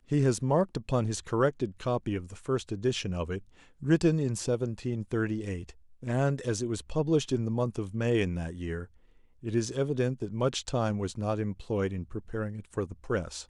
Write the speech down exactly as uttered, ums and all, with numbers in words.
He has marked upon his corrected copy of the first edition of it, written in seventeen thirty-eight, and as it was published in the month of May in that year, it is evident that much time was not employed in preparing it for the press.